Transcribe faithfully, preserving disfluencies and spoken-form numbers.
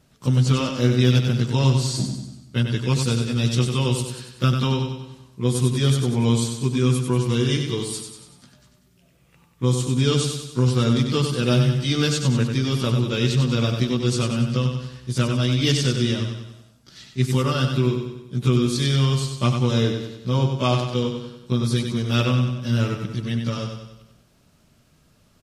Comenzó el día de Pentecostés, Pentecostés en Hechos dos. Tanto los judíos como los judíos proselitos. Los judíos proselitos eran gentiles convertidos al judaísmo del Antiguo Testamento y estaban allí ese día. Y fueron introducidos bajo el nuevo pacto cuando se inclinaron en el arrepentimiento